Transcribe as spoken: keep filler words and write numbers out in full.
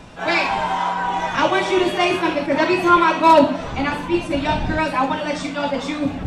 Wait, I want you to say something, because every time I go and I speak to young girls, I want to let you know that you